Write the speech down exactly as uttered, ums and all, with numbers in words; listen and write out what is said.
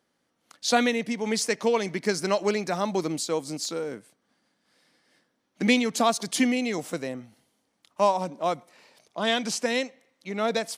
So many people miss their calling because they're not willing to humble themselves and serve. The menial tasks are too menial for them. Oh, I, I understand, you know, that's